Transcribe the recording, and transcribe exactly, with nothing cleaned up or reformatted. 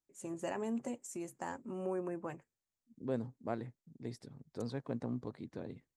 Sinceramente, sí está muy, muy bueno. Bueno, vale, listo. Entonces cuéntame un poquito ahí.